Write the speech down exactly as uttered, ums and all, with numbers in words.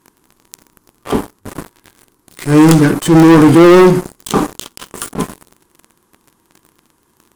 Okay, got two more to go.